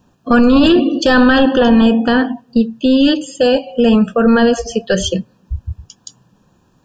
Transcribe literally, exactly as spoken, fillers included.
O'Neill llama al planeta y Teal'c le informa de su situación.